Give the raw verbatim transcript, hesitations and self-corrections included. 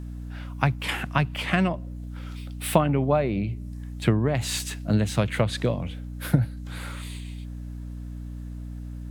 I, ca- I cannot find a way to rest unless I trust God.